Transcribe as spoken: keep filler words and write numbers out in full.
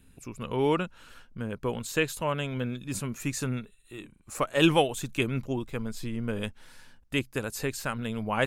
to tusind og otte med bogen Sexdronningen, men ligesom fik sådan øh, for alvor sit gennembrud, kan man sige, med digt- eller tekstsamlingen White